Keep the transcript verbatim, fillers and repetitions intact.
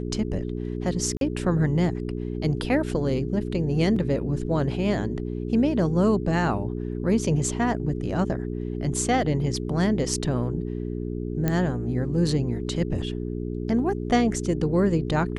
tippet had escaped from her neck, and carefully lifting the end of it with one hand, he made a low bow, raising his hat with the other, and said in his blandest tone, "Madam, you're losing your tippet." And what thanks did the worthy doctor